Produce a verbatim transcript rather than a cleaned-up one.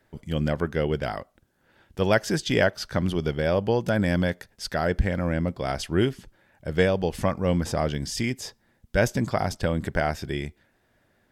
you'll never go without. The Lexus G X comes with available dynamic sky panorama glass roof, available front row massaging seats, best-in-class towing capacity,